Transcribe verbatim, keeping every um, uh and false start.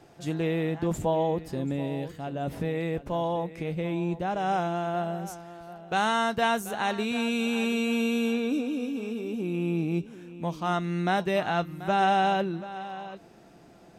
اجل دو فاطمه خلف پاک حیدر است، بعد از علی محمد اول.